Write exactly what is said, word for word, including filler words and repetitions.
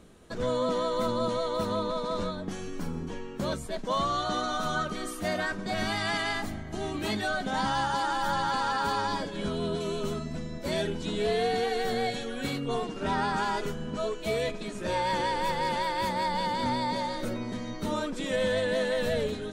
Você pode ser até um milionário, ter dinheiro e comprar o que quiser. Com dinheiro